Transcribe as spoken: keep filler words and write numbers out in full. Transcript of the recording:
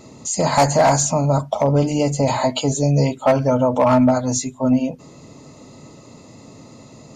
صحت اسناد و قابلیت حک زنده کایلا را با هم بررسی کنیم.